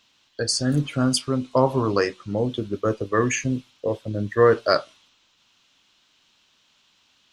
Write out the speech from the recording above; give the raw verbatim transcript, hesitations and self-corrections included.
A semi-transparent overlay promoted the beta version of an Android app.